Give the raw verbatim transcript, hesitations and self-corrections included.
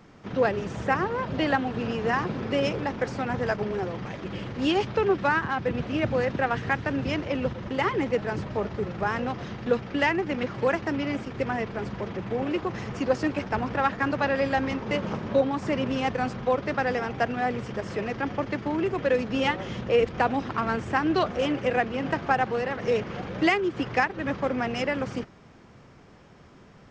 actualizada de la movilidad de las personas de la Comuna Dos Valles. Y esto nos va a permitir poder trabajar también en los planes de transporte urbano, los planes de mejoras también en sistemas de transporte público, situación que estamos trabajando paralelamente como Seremía de Transporte para levantar nuevas licitaciones de transporte público, pero hoy día eh, estamos avanzando en herramientas para poder eh, planificar de mejor manera los sistemas